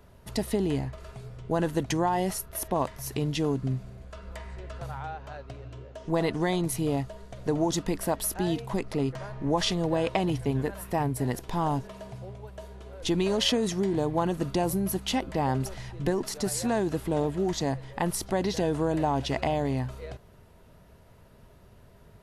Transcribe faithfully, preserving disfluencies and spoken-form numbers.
Tafiliyah, one of the driest spots in Jordan. When it rains here, the water picks up speed quickly, washing away anything that stands in its path. Jamil shows Rula one of the dozens of check dams built to slow the flow of water and spread it over a larger area.